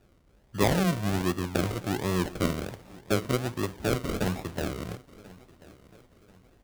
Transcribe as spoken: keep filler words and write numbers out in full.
Daarom worden de water uitkomen, bijvoorbeeld in